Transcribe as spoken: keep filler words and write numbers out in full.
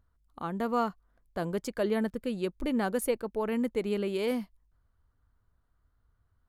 ஆண்டவா, தங்கச்சி கல்யாணத்துக்கு எப்படி நகை சேக்கப் போறேன்னு தெரியலையே.